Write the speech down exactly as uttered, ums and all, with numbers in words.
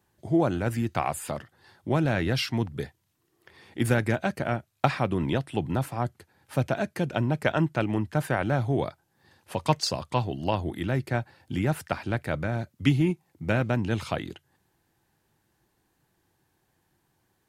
هو الذي تعثر ولا يشمت به. إذا جاءك أحد يطلب نفعك فتأكد أنك أنت المنتفع لا هو، فقد ساقه الله إليك ليفتح لك به بابا للخير.